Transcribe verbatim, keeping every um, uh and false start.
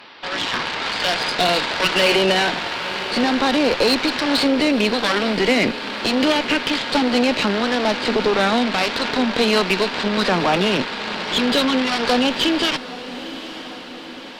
지난 팔 일 에이피통신 등 미국 언론들은 인도와 파키스탄 등의 방문을 마치고 돌아온 마이크 폼페이오 미국 국무장관이 김정은 위원장의 친절